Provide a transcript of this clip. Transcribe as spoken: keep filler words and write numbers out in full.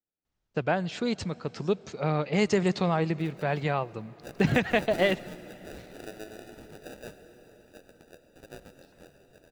İşte ben şu eğitime katılıp e, E-Devlet onaylı bir belge aldım. Evet.